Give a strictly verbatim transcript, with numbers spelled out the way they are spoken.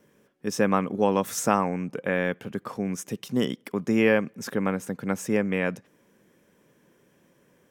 hur säger man, wall of sound eh, produktionsteknik. Och det skulle man nästan kunna se med